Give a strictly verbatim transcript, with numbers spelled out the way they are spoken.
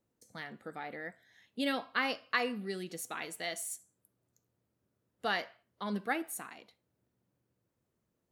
plan provider. You know, I, I really despise this. But on the bright side,